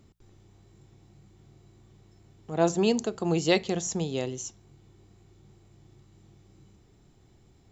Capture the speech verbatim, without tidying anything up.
разминка камызяки рассмеялись